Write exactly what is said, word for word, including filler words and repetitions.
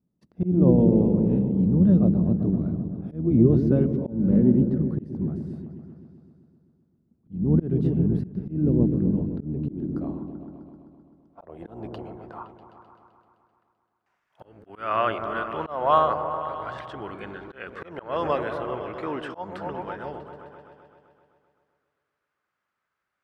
테일러의 이 노래가 나왔던가요? Have Yourself a Merry Little Christmas. 이 노래를 제임스 테일러가 부르면 어떤 느낌일까? 바로 이런 느낌입니다. 어 뭐야 이 노래 또 나와? 라고 하실지 모르겠는데 에프엠 영화음악에서는 올겨울 처음 트는 거예요.